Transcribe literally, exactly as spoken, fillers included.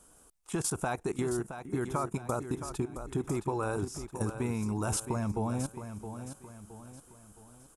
Just the fact that you're fact that you're, you're talking about you're these talking two about two people as people as being less flamboyant.